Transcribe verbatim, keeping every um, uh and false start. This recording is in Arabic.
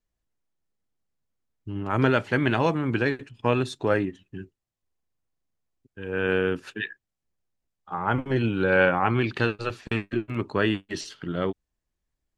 مم، عمل افلام من هو من بدايته خالص كويس يعني. آه، في- عامل آه، عامل كذا فيلم كويس في الاول.